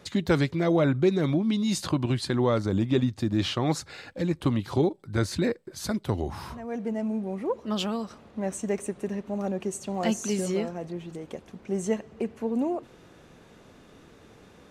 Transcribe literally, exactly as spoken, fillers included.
discute avec Nawal Benamou, ministre bruxelloise à l'égalité des chances. Elle est au micro d'Asley Santoro. Nawal Benamou, bonjour. Bonjour. Merci d'accepter de répondre à nos questions avec sur plaisir. Radio Judaïka. Tout plaisir est pour nous.